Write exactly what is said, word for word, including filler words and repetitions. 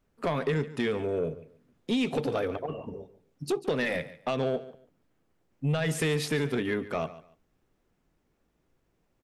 感得るっていうのもいいことだよな。ちょっとね、あの、内省してるというか、